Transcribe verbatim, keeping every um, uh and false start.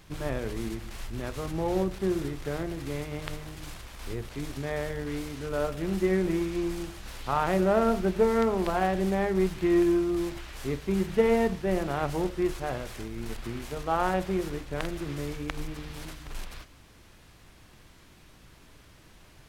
married, never more to return again. If he's married, love him dearly. I love the girl that he married to. If he's dead, then I hope he's happy. If he's alive, he'll return to me.